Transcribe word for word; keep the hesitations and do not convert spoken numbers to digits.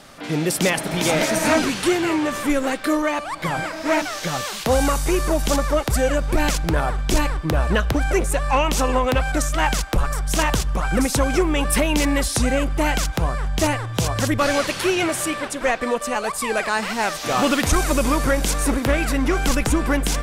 in this masterpiece. Cause I'm beginning to feel like a rap god, rap god. All my people from the front to the back, nod, back nod. Now who thinks their arms are long enough to slap box, slap box? Let me show you maintaining this shit ain't that hard, that hard. Everybody want the key and the secret to rap immortality like I have got. Will there be truth for the blueprints? Simply rage and youthful exuberance.